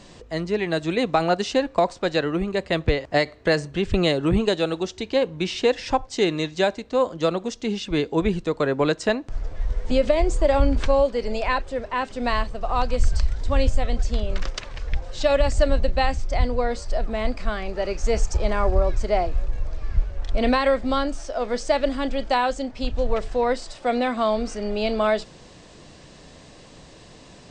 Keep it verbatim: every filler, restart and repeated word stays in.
Angelina Jolie বাংলাদেশের কক্সবাজার রোহিঙ্গা ক্যাম্পে এক প্রেস ব্রিফিংয়ে রোহিঙ্গা জনগোষ্ঠীকে বিশ্বের সবচেয়ে নির্যাতিত জনগোষ্ঠী হিসেবে অভিহিত করে বলেছেন, The events that unfolded in the aftermath of August twenty seventeen showed us some of the best and worst of mankind that exist in our world today. In a matter of months, over seven hundred thousand people were forced from their homes in Myanmar's